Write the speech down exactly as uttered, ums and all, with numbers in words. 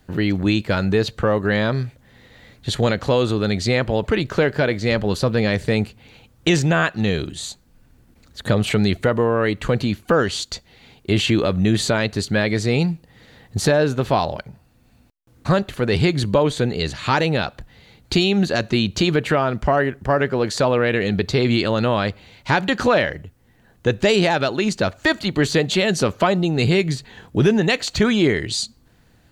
every week on this program. Just want to close with an example, a pretty clear-cut example of something I think is not news. This comes from the February twenty-first issue of New Scientist magazine and says the following. Hunt for the Higgs boson is hotting up. Teams at the Tevatron Par- Particle Accelerator in Batavia, Illinois, have declared that they have at least a fifty percent chance of finding the Higgs within the next two years.